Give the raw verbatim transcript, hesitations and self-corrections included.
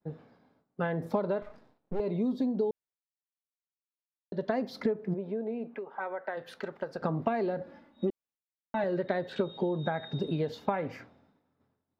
and further we are using those the TypeScript. We, you need to have a TypeScript as a compiler which will compile the TypeScript code back to the E S five.